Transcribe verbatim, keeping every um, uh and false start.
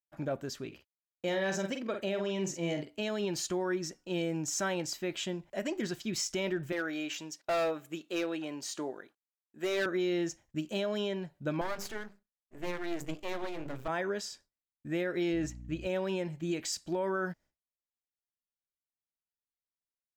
about this week. And as I'm thinking about aliens and alien stories in science fiction, I think there's a few standard variations of the alien story. There is the alien, the monster. There is the alien, the virus. There is the alien, the explorer.